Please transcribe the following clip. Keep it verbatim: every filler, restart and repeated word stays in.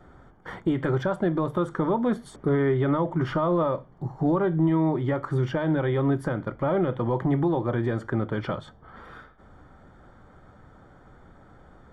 І тагачасная Беластоцкая вобласць, яна ўключала горадню як звычайны раённы цэнтр, правільна? То бок не было гарадзенскай на той час.